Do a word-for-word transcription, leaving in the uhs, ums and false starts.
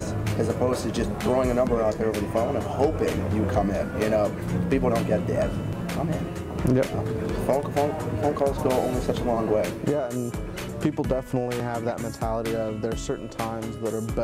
as opposed to just throwing a number out there over the phone and hoping you come in. You know, people don't get that. Come in. Yep. Uh, phone, phone, phone calls go only such a long way. Yeah, and people definitely have that mentality of there's certain times that are better.